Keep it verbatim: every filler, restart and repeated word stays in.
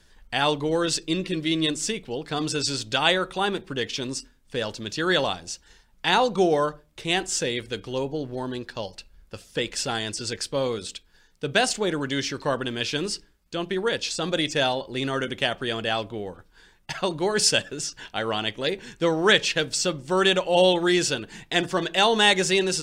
Al Gore's inconvenient sequel comes as his dire climate predictions fail to materialize. Al Gore can't save the global warming cult. The fake science is exposed. The best way to reduce your carbon emissions? Don't be rich. Somebody tell Leonardo DiCaprio and Al Gore. Al Gore says, ironically, the rich have subverted all reason. And from Elle magazine, this is